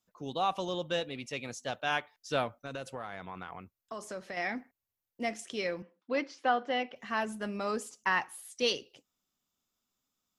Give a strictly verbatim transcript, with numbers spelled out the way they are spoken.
cooled off a little bit, maybe taking a step back. So that's where I am on that one. Also fair. Next cue. Which Celtic has the most at stake?